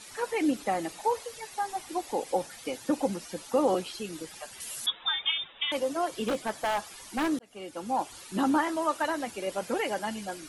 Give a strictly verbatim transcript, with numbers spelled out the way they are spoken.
カフェみたいなコーヒー屋さんがすごく多くて、どこもすっごい美味しいんですよ。の入れ方なんだけれども、名前もわからなければどれが何なの